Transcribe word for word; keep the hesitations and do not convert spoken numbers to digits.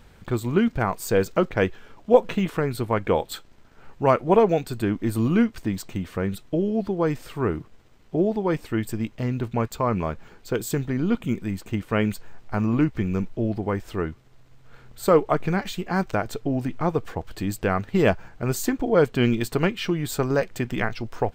because loop out says, okay, what keyframes have I got? Right, what I want to do is loop these keyframes all the way through, all the way through to the end of my timeline. So it's simply looking at these keyframes and looping them all the way through. So I can actually add that to all the other properties down here, and the simple way of doing it is to make sure you selected the actual property